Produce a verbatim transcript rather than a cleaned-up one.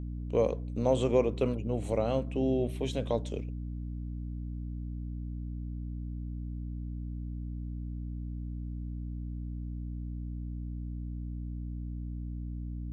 Pá, nós agora estamos no verão, tu foste naquela altura.